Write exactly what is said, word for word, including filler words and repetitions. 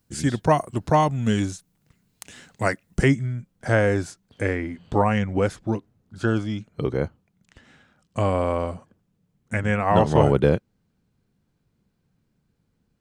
See, the pro the problem is, like, Peyton has a Brian Westbrook jersey. Okay. Uh, and then I Nothing also wrong with that.